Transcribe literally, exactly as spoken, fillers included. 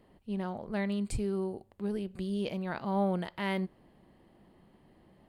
you know, learning to really be in your own. And